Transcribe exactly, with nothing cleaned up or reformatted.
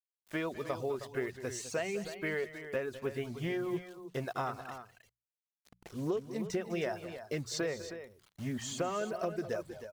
filled with the Holy Spirit, the same Spirit that is within you and I, looked intently at him and said, "You son of the devil,